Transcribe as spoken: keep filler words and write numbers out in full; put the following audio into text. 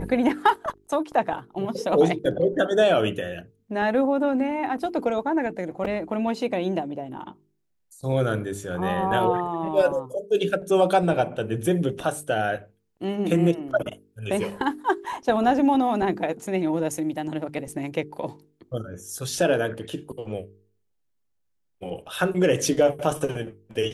逆にそうきたか。面白い。美味しいからこれ食べだよみたいな。なるほどね。あ、ちょっとこれ分かんなかったけど、これ、これも美味しいからいいんだみたいな。そうなんですよね。なんか俺はあのあ本当に発音分かんなかったんで、全部パスタ、うんペンネうん。パネなんですよ。じゃあ同じものをなんか常にオーダーするみたいになるわけですね、結構。そうなんです。そしたらなんか結構もう、もう半ぐらい違うパスタで